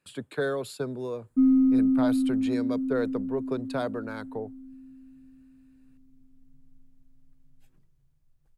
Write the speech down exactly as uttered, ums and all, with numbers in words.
Pastor Carol Cymbala and Pastor Jim up there at the Brooklyn Tabernacle.